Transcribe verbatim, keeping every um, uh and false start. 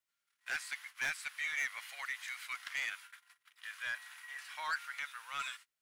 That's the, that's the beauty of a forty-two foot pin, is that it's hard for him to run it